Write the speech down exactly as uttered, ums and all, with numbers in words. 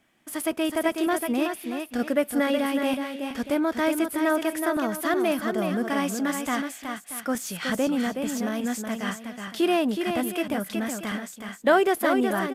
させていただきますね。特別な依頼でとても大切なお客様をさんめいほどお迎えしました。少し派手になってしまいましたが、綺麗に片付けておきました。ロイドさんには